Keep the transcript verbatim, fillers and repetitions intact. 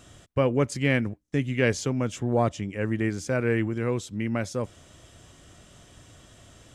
But once again, thank you guys so much for watching Every Day's a Saturday with your host, me, myself,